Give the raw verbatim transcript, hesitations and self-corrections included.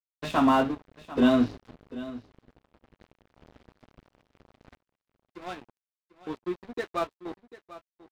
chamado trânsito. trânsito. Possui trinta e quatro